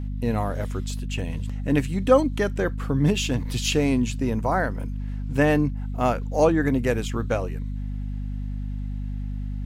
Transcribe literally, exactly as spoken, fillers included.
in our efforts to change. And if you don't get their permission to change the environment, then uh, all you're going to get is rebellion.